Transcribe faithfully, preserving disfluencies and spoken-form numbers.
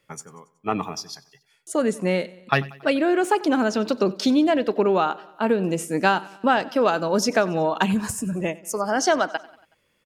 なんですけど、何の話でしたっけ？そうですね。はい。まあ、いろいろさっきの話もちょっと気になるところはあるんですが、まあ今日はあのお時間もありますので、その話はまた